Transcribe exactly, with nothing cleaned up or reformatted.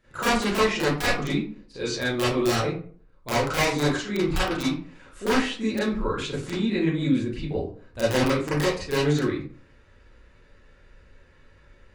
Concentration of property, says Amlamulai, while causing extreme poverty, forced the emperors to feed and amuse the people, that they might forget their misery.